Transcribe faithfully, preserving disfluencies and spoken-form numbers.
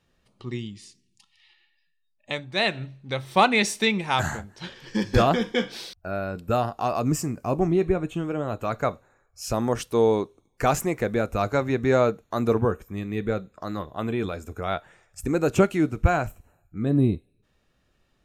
Please. And then, the funniest thing happened. Da, uh, da, a, a mislim, album je bio većinu vremena takav, samo što kasnije kad je bio takav je bio underworked, nije, nije bio no, unrealized do kraja. S time da čak i u The Path, meni